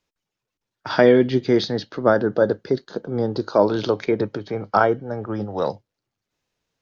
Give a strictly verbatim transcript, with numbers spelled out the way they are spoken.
Higher education is provided by the Pitt Community College located between Ayden and Greenville.